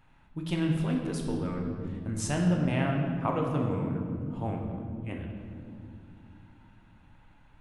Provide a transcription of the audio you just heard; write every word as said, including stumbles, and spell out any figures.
We can inflate this balloon and send the man out of the moon home in it.